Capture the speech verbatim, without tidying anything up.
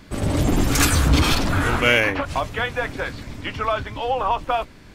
I've gained access. Neutralizing all hostile...